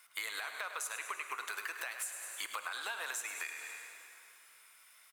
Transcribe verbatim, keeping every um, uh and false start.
என் லேப்டாப்பை சரி பண்ணி கொடுத்ததுக்கு தேங்க்ஸ். இப்ப நல்லா வேலை செய்யுது.